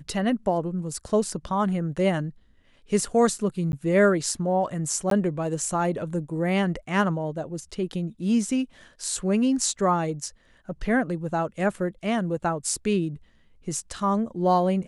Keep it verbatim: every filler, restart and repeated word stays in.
Lieutenant Baldwin was close upon him then, his horse looking very small and slender by the side of the grand animal that was taking easy, swinging strides, apparently without effort and without speed, his tongue lolling